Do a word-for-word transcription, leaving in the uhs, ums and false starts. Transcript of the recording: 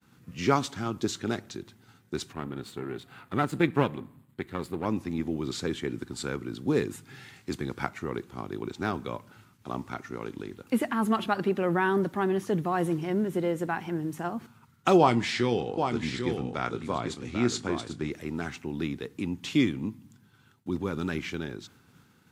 just how disconnected this Prime Minister is. And that's a big problem, because the one thing you've always associated the Conservatives with is being a patriotic party. Well, it's now got an unpatriotic leader. Is it as much about the people around the Prime Minister advising him as it is about him himself? Oh, I'm sure oh, I'm that he's sure given bad advice, but he is supposed to be a national leader in tune with where the nation is.